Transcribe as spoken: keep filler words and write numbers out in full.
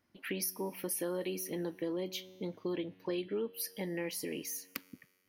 Preschool facilities in the village, including playgroups and nurseries.